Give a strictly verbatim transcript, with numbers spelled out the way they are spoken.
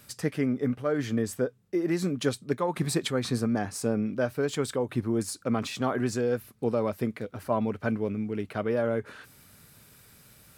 ticking implosion is that it isn't just the goalkeeper situation is a mess, and their first choice goalkeeper was a Manchester United reserve, although I think a far more dependable one than Willy Caballero.